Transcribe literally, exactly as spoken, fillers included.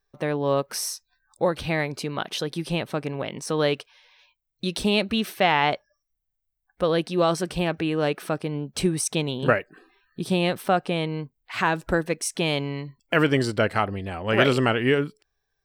their looks or caring too much. Like, you can't fucking win. So, like, you can't be fat, but, like, you also can't be, like, fucking too skinny. Right. You can't fucking have perfect skin. Everything's a dichotomy now. Like, right. It doesn't matter. You,